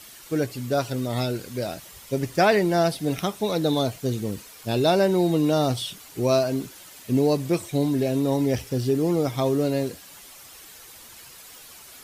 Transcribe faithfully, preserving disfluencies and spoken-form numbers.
كلها تتداخل مع هالبيئات، فبالتالي الناس من حقهم عندما يختزلون، يعني لا نلوم الناس ونوبخهم لأنهم يختزلون ويحاولون